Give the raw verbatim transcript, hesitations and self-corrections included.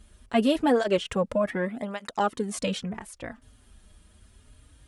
I gave my luggage to a porter and went off to the station master.